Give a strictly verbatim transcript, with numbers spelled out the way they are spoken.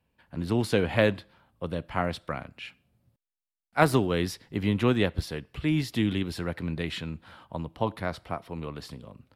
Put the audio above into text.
and is also head of their Paris branch. As always, if you enjoyed the episode, please do leave us a recommendation on the podcast platform you're listening on.